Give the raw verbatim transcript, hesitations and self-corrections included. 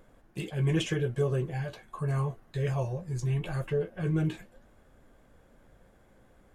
The administrative building at Cornell Day Hall is named after Edmund